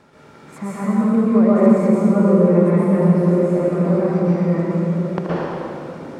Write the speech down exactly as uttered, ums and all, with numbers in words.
سرطان با استثمار